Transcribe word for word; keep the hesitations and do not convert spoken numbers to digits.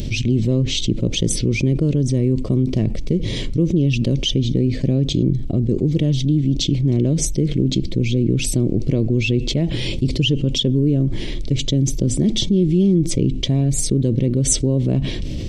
możliwości poprzez różnego rodzaju kontakty również dotrzeć do ich rodzin, aby uwrażliwić ich na los tych ludzi, którzy już są u progu życia i którzy potrzebują dość często znacznie więcej czasu, dobrego słowa,